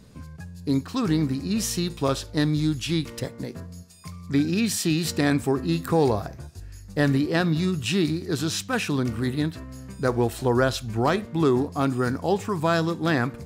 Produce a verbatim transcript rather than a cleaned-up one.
including the E C plus M U G technique. The E C stands for E. coli, and the M U G is a special ingredient that will fluoresce bright blue under an ultraviolet lamp